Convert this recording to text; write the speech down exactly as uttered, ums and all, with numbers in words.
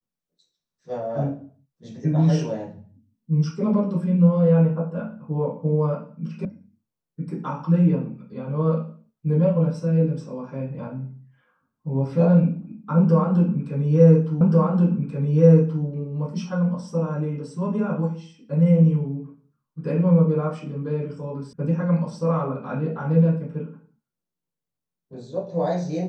فمش بتبقى المش... حلوة يعني. المشكلة برضو في ان هو يعني حتى هو هو مشكلة عقليا، يعني هو دماغه نفسها هي اللي مسوحاه يعني. هو صح. فعلا عنده عنده الامكانيات، وعنده عنده الامكانيات ومفيش حاجة مأثرة عليه، بس هو بيلعب وحش اناني و... وتقريبا ما بيلعبش جمبابي خالص، فدي حاجة مأثرة على عليه علينا كفرقة. بالظبط، هو عايز